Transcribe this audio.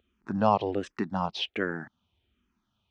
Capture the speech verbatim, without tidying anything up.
The Nautilus did not stir.